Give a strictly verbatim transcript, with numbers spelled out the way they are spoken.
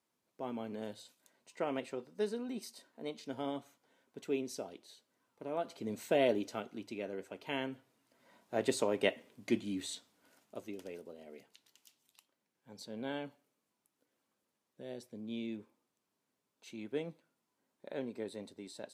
by my nurse to try and make sure that there's at least an inch and a half between sites. But I like to keep them fairly tightly together if I can, uh, just so I get good use of the available area. And so now, there's the new tubing. It only goes into these sets